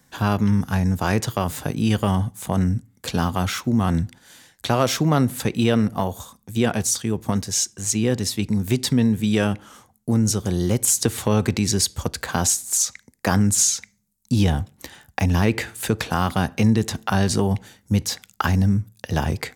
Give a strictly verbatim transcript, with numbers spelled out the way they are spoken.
haben ein weiterer Verehrer von Clara Schumann. Clara Schumann verehren auch wir als Trio Pontes sehr, deswegen widmen wir unsere letzte Folge dieses Podcasts ganz ihr. Ein Like für Clara endet also mit einem Like